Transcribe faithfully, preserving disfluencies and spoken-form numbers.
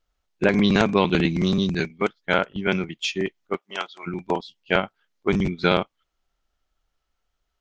La gmina borde les gminy de Głodka, Iwanowice, Kołk, Międzyluborzyca, Poniuza.